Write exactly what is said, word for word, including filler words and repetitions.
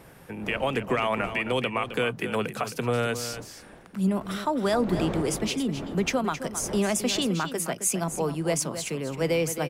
And they're on the ground. Uh, they know the market, they know the customers. You know, how well do they do, especially in mature markets? You know, especially in markets like Singapore, U S, or Australia, where there is like